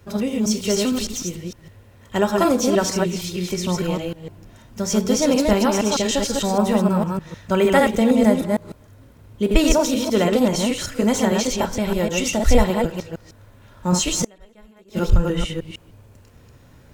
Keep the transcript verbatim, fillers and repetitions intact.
entendu une situation fictive. Alors qu'en est-il lorsque les difficultés sont réelles? Dans cette deuxième expérience, les chercheurs se sont rendus en Inde, dans l'état du Tamil Nadu. Les paysans qui vivent de la laine à sucre connaissent la richesse par période, juste après la récolte. Ensuite, c'est la précarité qui reprend le dessus.